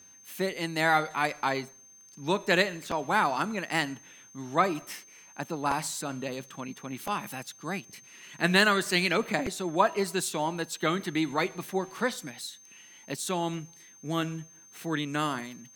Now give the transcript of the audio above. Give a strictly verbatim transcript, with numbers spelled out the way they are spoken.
fit in there. I, I, I looked at it and saw, wow, I'm going to end right at the last Sunday of twenty twenty-five. That's great. And then I was thinking, okay, so what is the psalm that's going to be right before Christmas? It's Psalm one forty-nine.